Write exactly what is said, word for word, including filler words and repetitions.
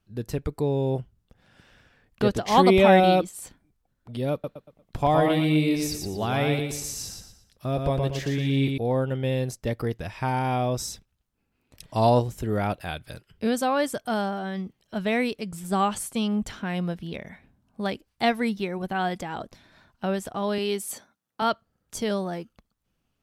the typical go to all the parties. Up. Yep, parties, parties lights up on, on the tree, tree, ornaments, decorate the house, all throughout Advent. It was always a, a very exhausting time of year, like every year without a doubt. I was always up till like